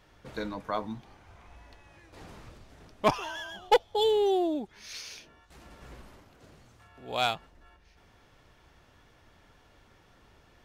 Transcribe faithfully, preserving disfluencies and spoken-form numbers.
Then no problem. Wow.